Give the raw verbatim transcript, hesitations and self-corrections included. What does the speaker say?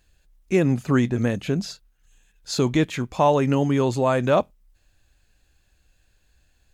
in three dimensions. So get your polynomials lined up.